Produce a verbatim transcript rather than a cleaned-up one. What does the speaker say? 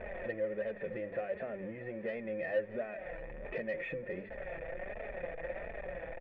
thing over the headset the entire time, using gaming as that connection piece.